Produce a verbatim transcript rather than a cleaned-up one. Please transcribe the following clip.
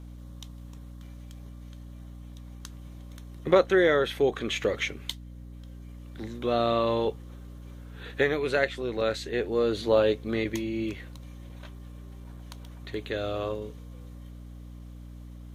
About three hours full construction. About, and it was actually less. It was like maybe take out